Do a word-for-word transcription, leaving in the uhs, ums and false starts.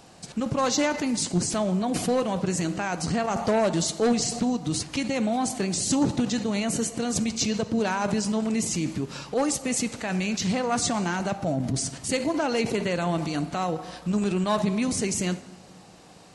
No projeto em discussão não foram apresentados relatórios ou estudos que demonstrem surto de doenças transmitidas por aves no município, ou especificamente relacionada a pombos. Segundo a Lei Federal Ambiental, número nove mil seiscentos